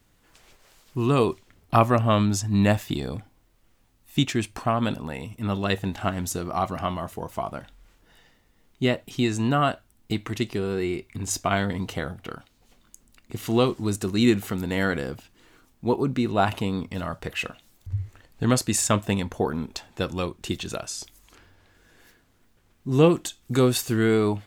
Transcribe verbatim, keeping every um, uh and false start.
Lot, Avraham's nephew, features prominently in the life and times of Avraham, our forefather. Yet he is not a particularly inspiring character. If Lot was deleted from the narrative, what would be lacking in our picture? There must be something important that Lot teaches us. Lot goes through